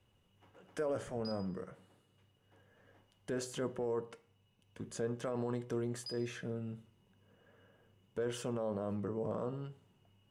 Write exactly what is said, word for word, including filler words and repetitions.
Telephone number. Test report to Central Monitoring Station. Personnel number one.